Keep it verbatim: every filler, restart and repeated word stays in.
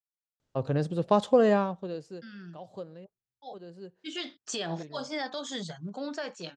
哦，可能是不是发错了呀，或者是嗯。搞混了呀，哦，或者是就是拣货，对对。现在都是人工在拣